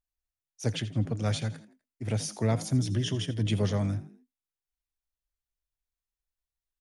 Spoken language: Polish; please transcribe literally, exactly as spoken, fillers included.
zakrzyknął Podlasiak i wraz z kulawcem zbliżył się do dziwożony.